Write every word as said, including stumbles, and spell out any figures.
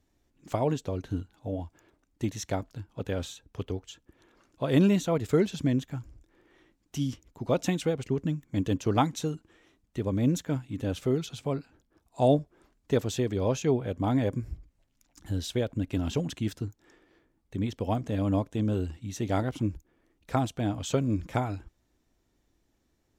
faglig stolthed over det, de skabte og deres produkt. Og endelig så var de følelsesmennesker. De kunne godt tage en svær beslutning, men den tog lang tid. Det var mennesker i deres følelsesvold, og derfor ser vi også jo, at mange af dem havde svært med generationsskiftet. Det mest berømte er jo nok det med I C Jacobsen, Carlsberg og sønnen Karl.